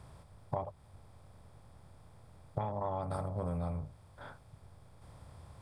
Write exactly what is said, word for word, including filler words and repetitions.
あ、ああ、なるほど、なるほど。